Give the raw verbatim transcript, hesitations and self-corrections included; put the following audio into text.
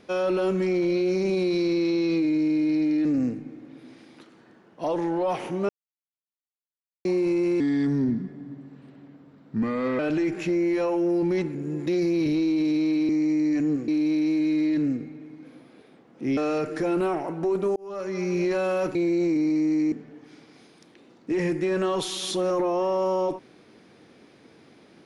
العالمين الرحمن الرحيم مالك يوم الدين إياك نعبد وإياك اهدنا الصراط